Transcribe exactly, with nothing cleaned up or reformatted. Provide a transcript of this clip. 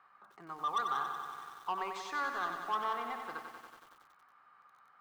In the lower left, I'll make sure that I'm formatting it for the